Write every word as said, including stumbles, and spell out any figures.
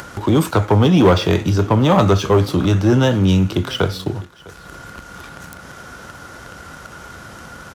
Pokojówka pomyliła się i zapomniała dać ojcu jedyne miękkie krzesło.